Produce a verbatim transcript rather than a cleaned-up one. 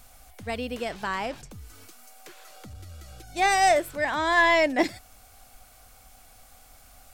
Ready to get vibed? Yes, we're on!